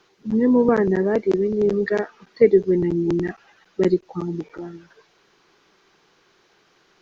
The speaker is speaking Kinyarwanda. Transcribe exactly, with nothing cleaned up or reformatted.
Umwe mu bana bariwe n'imbwa uteruwe na nyina bari kwa muganga.